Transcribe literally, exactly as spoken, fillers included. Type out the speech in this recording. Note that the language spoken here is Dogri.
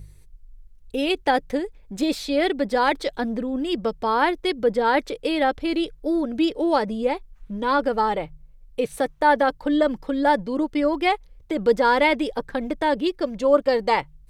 एह् तत्थ जे शेयर बजार च अंदरूनी बपार ते बजार च हेरा फेरी हून बी होआ दी ऐ, नागवार ऐ। एह् सत्ता दा खु'ल्ल म खु'ल्ला दुरूपयोग ऐ ते बजारै दी अखंडता गी कमजोर करदा ऐ।